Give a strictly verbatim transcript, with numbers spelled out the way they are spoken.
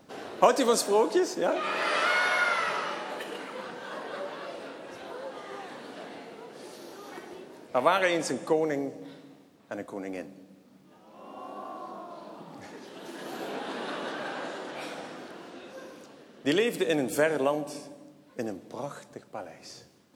Houdt u van sprookjes? Ja? Er waren eens een koning en een koningin. Die leefden in een ver land in een prachtig paleis.